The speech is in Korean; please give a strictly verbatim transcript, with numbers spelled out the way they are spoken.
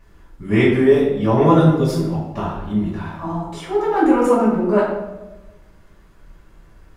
외교에 영원한 것은 없다 입니다. 어, 키워드만 들어서는 뭔가